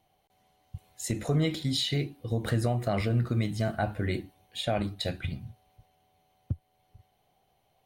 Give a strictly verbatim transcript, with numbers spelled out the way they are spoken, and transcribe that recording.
Ces premiers clichés représentent un jeune comédien appelé Charlie Chaplin.